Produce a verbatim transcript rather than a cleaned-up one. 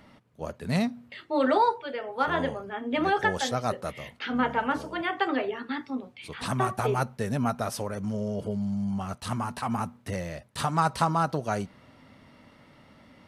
こうやってね。もうロープでも藁でも何でもよかったんです。こうしたかったと。たまたまそこにあったのが大和の手形。たまたまってね、またそれもうほんまたまたまってたまたまとか言って。